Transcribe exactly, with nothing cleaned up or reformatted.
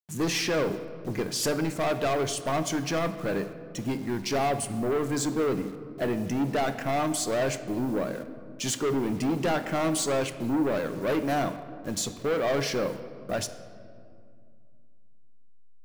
This show will get a seventy-five dollars sponsored job credit to get your jobs more visibility at Indeed.com slash Blue Wire. Just go to Indeed.com slash Blue Wire right now and support our show by